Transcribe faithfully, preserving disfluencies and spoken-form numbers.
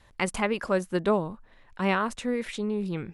As Tabby closed the door, I asked her if she knew him.